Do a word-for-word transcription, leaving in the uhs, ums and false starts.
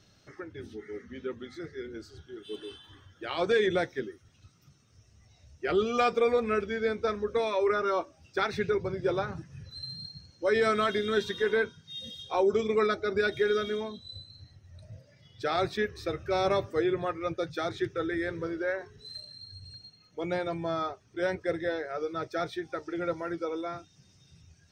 Department ಇರ್ಬೋದು, B W C S S P ಇರ್ಬೋದು, ಯಾವುದೇ ಇಲಾಖೆಯಲ್ಲಿ ಎಲ್ಲತ್ರಲ್ಲೂ ನಡೆದಿದೆ ಅಂತ ಅಂದ್ಬಿಟ್ಟು ಅವ್ರ್ಯಾರ ಚಾರ್ಜ್ ಶೀಟಲ್ಲಿ ಬಂದಿದೆಯಲ್ಲ. Why have not investigated? ಆ ಹುಡುಗರುಗಳನ್ನ ಕರೆದು ಯಾಕೆ ಕೇಳಿದ ನೀವು? ಚಾರ್ಜ್ ಶೀಟ್ ಸರ್ಕಾರ ಫೈಲ್ ಮಾಡಿರೋಂಥ ಚಾರ್ಜ್ ಶೀಟಲ್ಲಿ ಏನು ಬಂದಿದೆ? ಮೊನ್ನೆ ನಮ್ಮ ಪ್ರಿಯಾಂಕರ್ಗೆ ಅದನ್ನು ಚಾರ್ಜ್ ಶೀಟ್ ಬಿಡುಗಡೆ ಮಾಡಿದಾರಲ್ಲ,